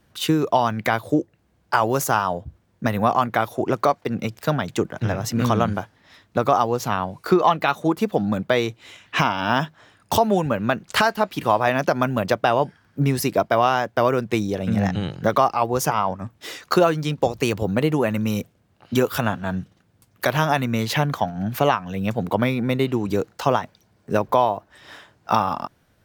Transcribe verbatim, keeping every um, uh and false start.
ชื่อออนกาคุอัลเวอร์ซาวหมายถึงว่าออนกาคุแล้วก็เป็นไอ้เครื่องหมายจุดอะไรวะซิมิคอลอนป่ะแล้วก็อัลเวอร์ซาวคือออนกาคุที่ผมเหมือนไปหาข้อมูลเหมือนมันถ้าถ้าผิดขออภัยนะแต่มันเหมือนจะแปลว่ามิวสิกอ่ะแปลว่าแปลว่าดนตรีอะไรอย่างเงี้ยแหละแล้วก็อัลเวอร์ซาวเนาะคือเอาจริงๆปกติผมไม่ได้ดูอนิเมะเยอะขนาดนั้นกระทั่งแอนิเมชันของฝรั่งอะไรเงี้ยผมก็ไม่ไม่ได้ดูเยอะเท่าไหร่แล้วก็อ่า